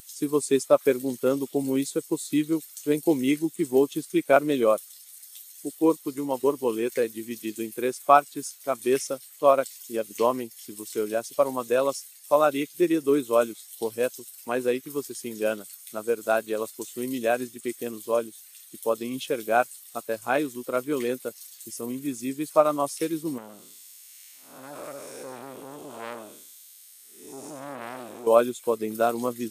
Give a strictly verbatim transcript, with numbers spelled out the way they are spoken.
Se você está perguntando como isso é possível, vem comigo que vou te explicar melhor. O corpo de uma borboleta é dividido em três partes, cabeça, tórax e abdômen. Se você olhasse para uma delas, falaria que teria dois olhos, correto? Mas aí que você se engana. Na verdade, elas possuem milhares de pequenos olhos, que podem enxergar, até raios ultravioleta, que são invisíveis para nós seres humanos. Os olhos podem dar uma visão